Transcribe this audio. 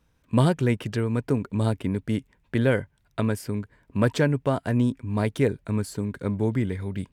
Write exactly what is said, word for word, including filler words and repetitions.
ꯃꯍꯥꯛ ꯂꯩꯈꯤꯗ꯭ꯔꯕ ꯃꯇꯨꯡ ꯃꯍꯥꯛꯀꯤ ꯅꯨꯄꯤ ꯄꯤꯂꯔ ꯑꯃꯁꯨꯡ ꯃꯆꯥꯅꯨꯄꯥ ꯑꯅꯤ ꯃꯥꯏꯀꯦꯜ ꯑꯃꯁꯨꯡ ꯕꯣꯕꯤ ꯂꯩꯍꯧꯔꯤ꯫